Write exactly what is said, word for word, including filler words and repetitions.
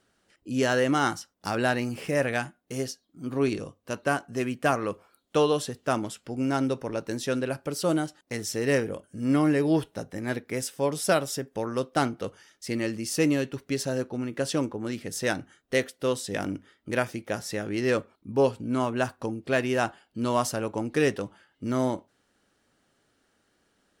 Y además, hablar en jerga es ruido. Trata de evitarlo. Todos estamos pugnando por la atención de las personas. El cerebro no le gusta tener que esforzarse. Por lo tanto, si en el diseño de tus piezas de comunicación, como dije, sean textos, sean gráficas, sea video, vos no hablas con claridad, no vas a lo concreto, no